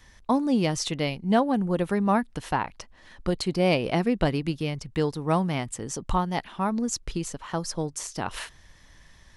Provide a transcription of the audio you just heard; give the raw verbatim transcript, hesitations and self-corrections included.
Only yesterday, no one would have remarked the fact, but today everybody began to build romances upon that harmless piece of household stuff.